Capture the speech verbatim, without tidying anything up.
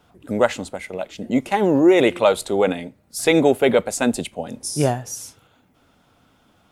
congressional special election, you came really close to winning, single-figure percentage points. Yes.